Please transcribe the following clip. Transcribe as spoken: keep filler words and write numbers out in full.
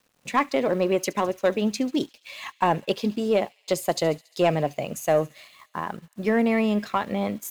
contracted, or maybe it's your pelvic floor being too weak. Um, it can be a, just such a gamut of things. So um, urinary incontinence,